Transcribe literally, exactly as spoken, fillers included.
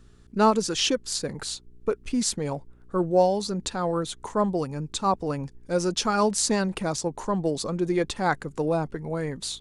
Not as a ship sinks, but piecemeal, her walls and towers crumbling and toppling as a child's sandcastle crumbles under the attack of the lapping waves.